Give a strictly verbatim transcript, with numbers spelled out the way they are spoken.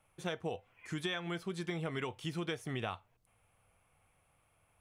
살포, 규제 약물 소지 등 혐의로 기소됐습니다.